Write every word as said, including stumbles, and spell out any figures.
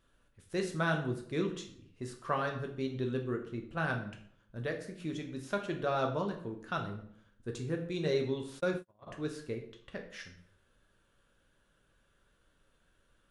If this man was guilty, his crime had been deliberately planned and executed with such a diabolical cunning that he had been able so far to escape detection.